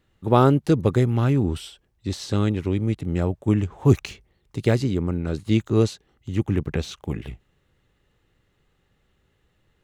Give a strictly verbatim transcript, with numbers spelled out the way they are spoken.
بھگوان تہٕ بہٕ گٔیہِ مایوٗس زِ سٲنۍ روٗوۍمٕتۍ مٮ۪وٕ کُلۍ ہوکھۍ تِکیازِ یِمن نٔزدیٖک ٲس یوکلپٹس کُلۍ۔